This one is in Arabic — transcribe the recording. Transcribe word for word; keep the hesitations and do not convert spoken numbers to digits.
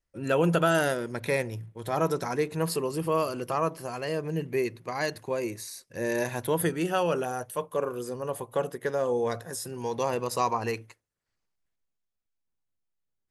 لو انت بقى مكاني واتعرضت عليك نفس الوظيفة اللي اتعرضت عليا من البيت بعائد كويس، اه هتوافق بيها ولا هتفكر زي ما انا فكرت كده وهتحس ان الموضوع هيبقى صعب عليك؟